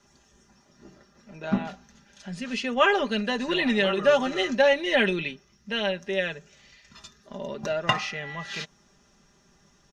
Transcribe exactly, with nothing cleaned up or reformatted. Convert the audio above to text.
دا انسي په شی واړو کنه دا دی ولې نه دی اړولي دا نه دا نه دی اړولي دا تیار او دا روشه مخکې